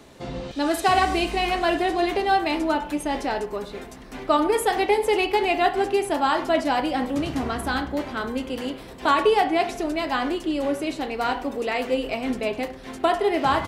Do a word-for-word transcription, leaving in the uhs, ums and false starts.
नमस्कार, आप देख रहे हैं मरुधर बुलेटिन और मैं हूं आपके साथ चारू कौशिक। कांग्रेस संगठन से लेकर नेतृत्व के सवाल पर जारी अंदरूनी घमासान को थामने के लिए पार्टी अध्यक्ष सोनिया गांधी की ओर से शनिवार को बुलाई गई अहम बैठक पत्र विवाद